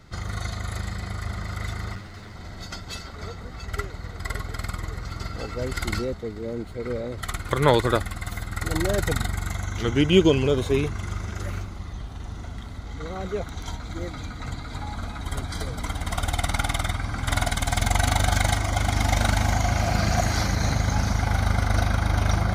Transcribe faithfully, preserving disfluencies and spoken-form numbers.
इसलिए तो ज्ञान छोड़ो है करना हो थोड़ा मैं तो मैं वीडियो कौन बना तो सही बना दिया